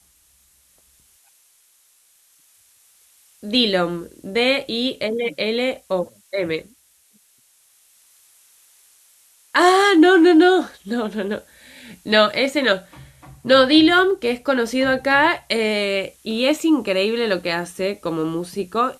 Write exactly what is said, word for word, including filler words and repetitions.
Dilom, D I L L O M. Ah, no, no, no, no, no, no. No, ese no. No, Dillom, que es conocido acá, eh, y es increíble lo que hace como músico.